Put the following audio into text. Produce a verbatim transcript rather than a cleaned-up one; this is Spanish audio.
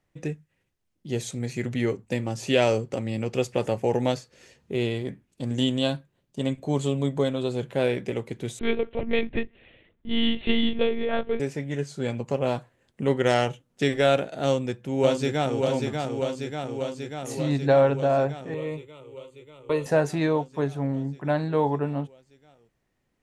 y eso me sirvió demasiado. También otras plataformas eh, en línea tienen cursos muy buenos acerca de, de lo que tú estudias actualmente. Y sí, la idea pues, es seguir estudiando para lograr llegar a donde tú has llegado, tú has llegado, has llegado, has llegado. Sí, la verdad, eh, pues ha sido pues un gran logro, ¿no?